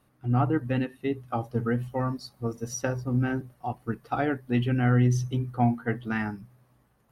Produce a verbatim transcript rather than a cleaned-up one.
Another benefit of the reforms was the settlement of retired legionaries in conquered land.